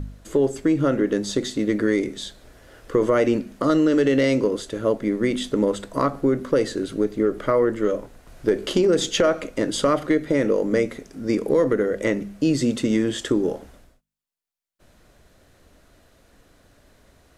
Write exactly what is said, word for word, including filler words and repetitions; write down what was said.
full three hundred sixty degrees, providing unlimited angles to help you reach the most awkward places with your power drill. The keyless chuck and soft grip handle make the Orbiter an easy-to-use tool.